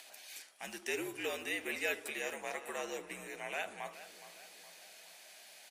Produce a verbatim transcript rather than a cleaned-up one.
அந்த தெருவுக்குள்ள வந்து வெளியாட்கள் யாரும் வரக்கூடாது அப்படிங்கிறதுனால